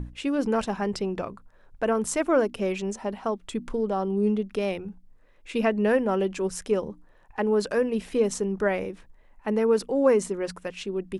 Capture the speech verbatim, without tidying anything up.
She was not a hunting dog, but on several occasions had helped to pull down wounded game. She had no knowledge or skill, and was only fierce and brave, and there was always the risk that she would be